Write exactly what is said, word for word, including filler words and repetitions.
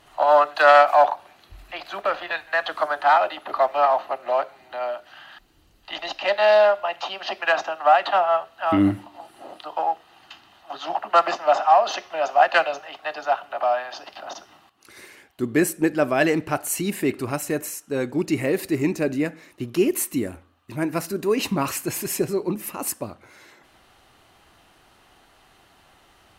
Und äh, auch echt super viele nette Kommentare, die ich bekomme, auch von Leuten, äh, die ich nicht kenne. Mein Team schickt mir das dann weiter, äh, mhm. so, sucht immer ein bisschen was aus, schickt mir das weiter und da sind echt nette Sachen dabei, das ist echt klasse. Du bist mittlerweile im Pazifik, du hast jetzt äh, gut die Hälfte hinter dir. Wie geht's dir? Ich meine, was du durchmachst, das ist ja so unfassbar.